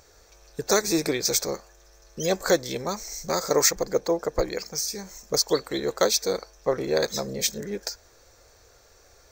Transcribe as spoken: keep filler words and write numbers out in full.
Итак, здесь говорится, что необходима, да, хорошая подготовка поверхности, поскольку ее качество повлияет на внешний вид